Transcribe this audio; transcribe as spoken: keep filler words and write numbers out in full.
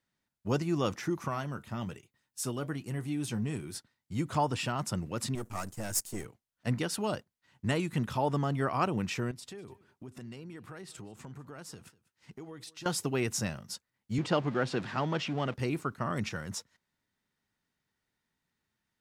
Whether you love true crime or comedy, celebrity interviews or news, you call the shots on what's in your podcast queue. And guess what? Now you can call them on your auto insurance too with the Name Your Price tool from Progressive. It works just the way it sounds. You tell Progressive how much you want to pay for car insurance,